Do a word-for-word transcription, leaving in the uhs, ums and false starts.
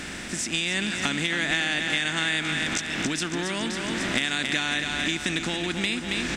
This is Ian. I'm here at Anaheim Wizard World, and I've got Ethan Nicole with me.